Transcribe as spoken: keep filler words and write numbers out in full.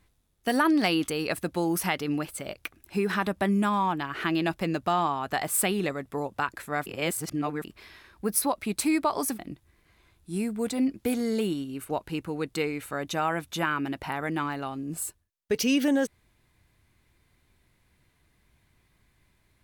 The landlady of the Bull's Head in Whitwick, who had a banana hanging up in the bar that a sailor had brought back for years, would swap you two bottles of wine. You wouldn't believe what people would do for a jar of jam and a pair of nylons. But even as